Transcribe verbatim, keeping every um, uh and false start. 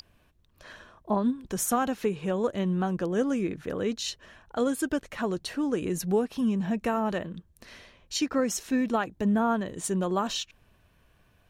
On the side of a hill in Mangaliliu village, Elizabeth Kalatuli is working in her garden. She grows food like bananas in the lush